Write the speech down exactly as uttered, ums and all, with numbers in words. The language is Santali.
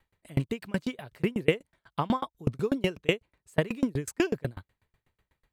ᱮᱱᱴᱤᱠ ᱢᱟᱹᱪᱤ ᱟᱹᱠᱷᱨᱤᱧ ᱨᱮ ᱟᱢᱟᱜ ᱩᱫᱽᱜᱟᱹᱣ ᱧᱮᱞᱛᱮ ᱥᱟᱹᱨᱤᱜᱮᱧ ᱨᱟᱹᱥᱠᱟᱹ ᱟᱠᱟᱱᱟ ᱾